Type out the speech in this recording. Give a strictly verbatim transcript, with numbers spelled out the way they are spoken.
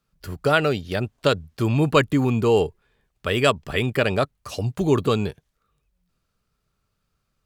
దుకాణం ఎంత దుమ్ము పట్టి ఉందో, పైగా భయంకరంగా కంపు కొడుతోంది.